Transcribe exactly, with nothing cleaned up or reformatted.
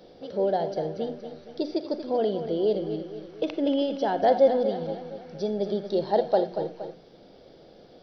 थोड़ा जल्दी, किसी को थोड़ी देर में, इसलिए ज़्यादा ज़रूरी है जिंदगी के हर पल को